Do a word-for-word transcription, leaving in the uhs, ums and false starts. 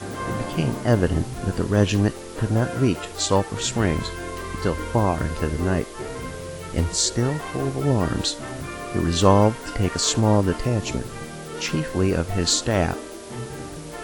it became evident that the regiment could not reach Sulphur Springs until far into the night, and still full of alarms, he resolved to take a small detachment, chiefly of his staff,